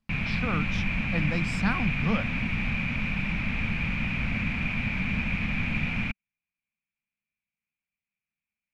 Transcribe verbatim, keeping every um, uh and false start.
church, and they sound good.